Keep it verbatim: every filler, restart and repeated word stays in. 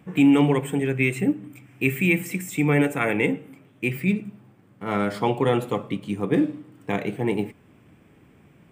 তিন নম্বর অপশন যেটা দিয়েছে এফি এফ সিক্স থ্রি মাইনাস আয়নে এফির সংকরায়ন স্তরটি কী হবে, তা এখানে